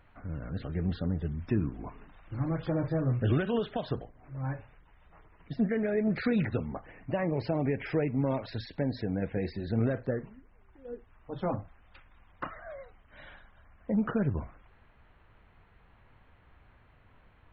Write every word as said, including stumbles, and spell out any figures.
Uh, this will give him something to do. How much shall I tell them? As little as possible. Right. Listen, you know, intrigue them. Dangle some of your trademark suspense in their faces and let their... What's wrong? Incredible.